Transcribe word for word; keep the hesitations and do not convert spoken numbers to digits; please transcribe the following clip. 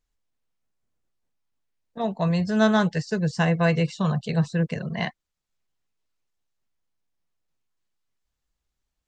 なんか水菜なんてすぐ栽培できそうな気がするけどね。